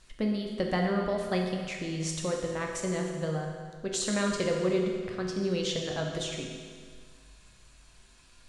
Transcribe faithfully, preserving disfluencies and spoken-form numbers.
beneath the venerable flanking trees toward the Maxineff villa, which surmounted a wooded continuation of the street.